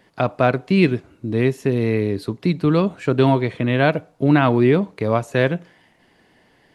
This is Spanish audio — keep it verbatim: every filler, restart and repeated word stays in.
A partir de ese subtítulo, yo tengo que generar un audio que va a ser